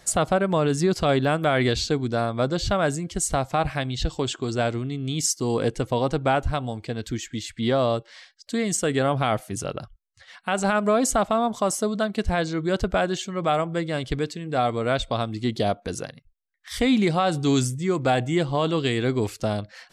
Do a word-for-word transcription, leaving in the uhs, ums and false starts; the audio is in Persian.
سفر مالزی و تایلند برگشته بودم و داشتم از این که سفر همیشه خوشگذرونی نیست و اتفاقات بد هم ممکنه توش پیش بیاد توی اینستاگرام حرف می‌زدم. از همراهی سفرم هم خواسته بودم که تجربیات بعدشون رو برام بگن که بتونیم درباره‌اش با هم دیگه گپ بزنیم. خیلی ها از دزدی و بدی حال و غیره گفتن،